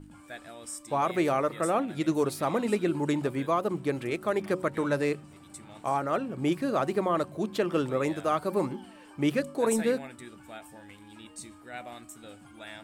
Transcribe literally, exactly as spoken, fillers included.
பார்வையாளர்களால் இது ஒரு சமநிலையில் முடிந்த விவாதம் என்றே கணிக்கப்பட்டுள்ளது. ஆனால் மிக அதிகமான கூச்சல்கள் நிறைந்ததாகவும் மிக குறைந்த